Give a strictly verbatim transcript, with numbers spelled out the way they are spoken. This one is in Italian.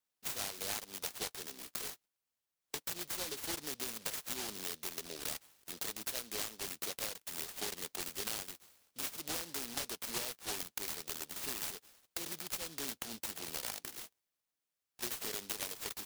dalle armi da fuoco nemiche. Ottimizzò le forme dei bastioni e delle mura, introducendo angoli più aperti e forme poligonali, distribuendo in modo più equo il peso delle difese e riducendo i punti vulnerabili. Questo rendeva le fortificazioni